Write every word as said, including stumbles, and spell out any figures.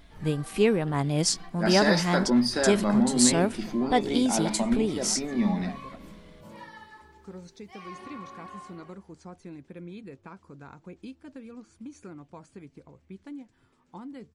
The inferior man is, on the other hand, difficult to serve, but easy to please. Kroz čitavo istri muškarci su na vrhu socijalne piramide, tako da ako je ikada bilo smisleno postaviti ovo pitanje, onda je